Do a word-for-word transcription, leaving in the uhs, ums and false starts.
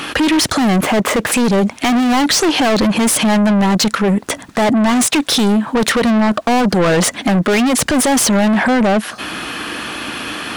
Peter's plans had succeeded, and he actually held in his hand the magic root, that master key which would unlock all doors and bring its possessor unheard of.